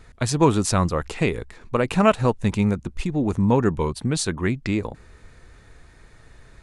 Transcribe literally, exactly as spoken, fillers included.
I suppose it sounds archaic, but I cannot help thinking that the people with motorboats miss a great deal.